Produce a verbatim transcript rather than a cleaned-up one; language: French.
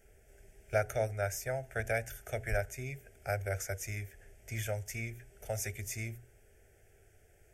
La coordination peut être copulative, adversative, disjonctive, consécutive.